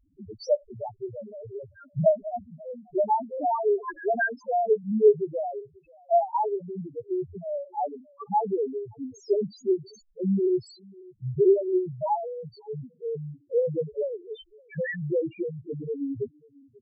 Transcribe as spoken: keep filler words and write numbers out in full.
Except exactly what I did. When I started, when I started years ago, uh, I remember the first time I was covered in census, English, daily violence, and urban areas, translation, communities,